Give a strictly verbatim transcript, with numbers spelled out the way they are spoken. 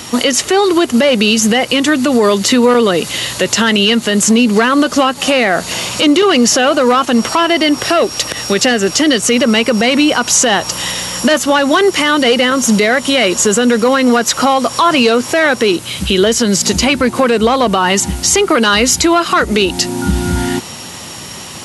is filled with babies that entered the world too early. The tiny infants need round-the-clock care. In doing so, they're often prodded and poked, which has a tendency to make a baby upset. That's why one pound, eight ounce Derek Yates is undergoing what's called audio therapy. He listens to tape-recorded lullabies synchronized to a heartbeat.